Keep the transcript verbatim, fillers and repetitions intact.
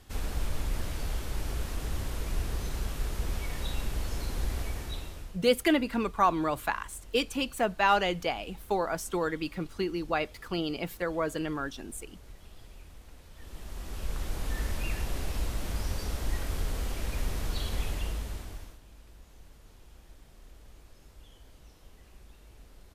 It's going to become a problem real fast. It takes about a day for a store to be completely wiped clean if there was an emergency.